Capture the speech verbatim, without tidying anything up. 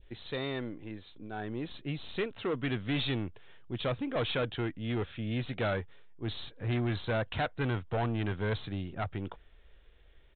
Sam, his name is, he's sent through a bit of vision, which I think I showed to you a few years ago. It was He was uh, captain of Bond University up in...